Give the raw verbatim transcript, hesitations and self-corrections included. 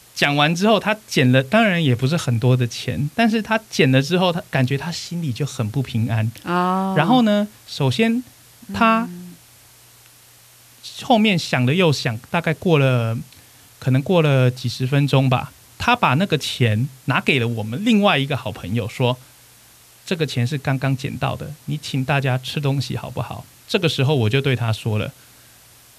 讲完之后他剪了，当然也不是很多的钱，但是他剪了之后他感觉他心里就很不平安、哦、然后呢首先他后面想了又想，大概过了可能过了几十分钟吧，他把那个钱拿给了我们另外一个好朋友，说这个钱是刚刚捡到的，你请大家吃东西好不好？这个时候我就对他说了，